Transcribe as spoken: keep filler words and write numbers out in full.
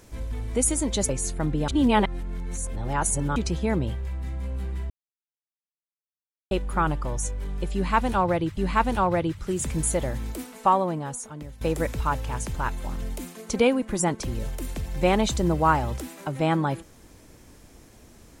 This isn't just a voice from beyond. You to hear me. Ape Chronicles. If you haven't already, if you haven't already, please consider following us on your favorite podcast platform. Today we present to you Vanished in the Wild, a van life